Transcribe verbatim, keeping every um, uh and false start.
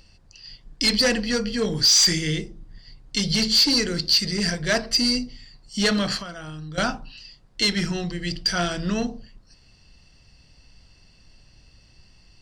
ibyo ari byo byose igiciro kiri hagati y'amafaranga ibihumbi bitanu